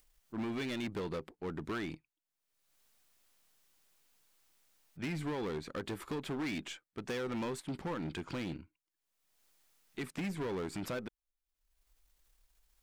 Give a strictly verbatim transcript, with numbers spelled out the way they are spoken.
removing any buildup or debris. These rollers are difficult to reach, but they are the most important to clean. If these rollers inside the